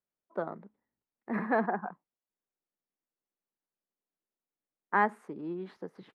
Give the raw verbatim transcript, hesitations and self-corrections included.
Faltando. Assisto, assisto